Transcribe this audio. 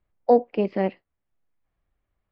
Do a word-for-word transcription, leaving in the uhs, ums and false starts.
Okay sir.